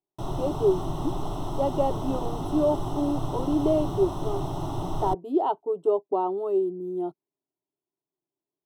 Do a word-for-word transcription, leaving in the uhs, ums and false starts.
kéde yìí gẹ́gẹ́ bí ohun tí ó fún orílẹ̀-èdè kan tàbí àkójọpọ̀ àwọn ènìyàn